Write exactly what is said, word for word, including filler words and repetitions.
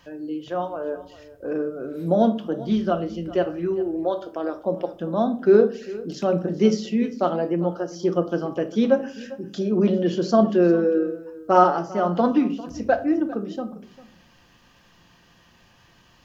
Les gens euh, euh, montrent, disent dans les interviews ou montrent par leur comportement qu'ils sont un peu déçus par la démocratie représentative qui, où ils ne se sentent euh, pas assez entendus. Ce n'est pas une commission.